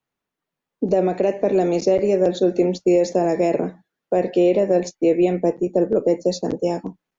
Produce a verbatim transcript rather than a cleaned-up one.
Demacrat per la misèria dels últims dies de la guerra, perquè era dels qui havien patit el bloqueig de Santiago.